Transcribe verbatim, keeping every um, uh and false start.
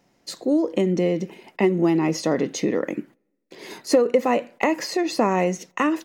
school ended and when I started tutoring. So if I exercised after